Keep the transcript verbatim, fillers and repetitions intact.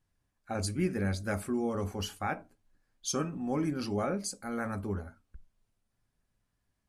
Els vidres de fluorofosfat són molt inusuals en la natura.